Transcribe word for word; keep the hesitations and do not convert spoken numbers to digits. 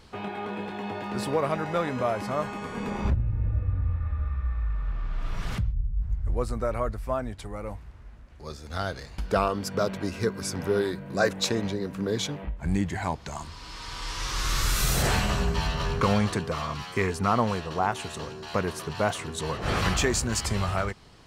This is what one hundred million buys, huh? It wasn't that hard to find you, Toretto. Wasn't hiding. Dom's about to be hit with some very life-changing information. I need your help, Dom. Going to Dom is not only the last resort, but it's the best resort. I've been chasing this team of highly